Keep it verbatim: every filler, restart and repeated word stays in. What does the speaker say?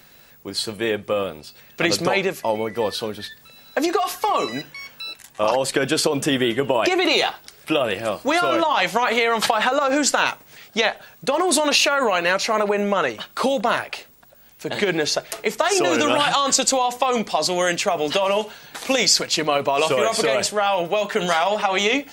with severe burns. But and it's made of... Oh, my God, someone just... Have you got a phone? Uh, Oscar, just on T V. Goodbye. Give it here. Bloody hell. We Sorry. are live right here on Fight. Hello, who's that? Yeah, Donald's on a show right now trying to win money. Call back. For goodness sake. If they Sorry, knew the man. right answer to our phone puzzle, we're in trouble. Donald, please switch your mobile off. Sorry, You're up sorry. against Raoul. Welcome, Raoul. How are you?